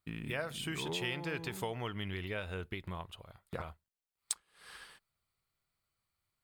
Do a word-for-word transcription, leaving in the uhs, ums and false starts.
Jeg synes, jo. jeg tjente det formål, min vælger havde bedt mig om, tror jeg. Ja.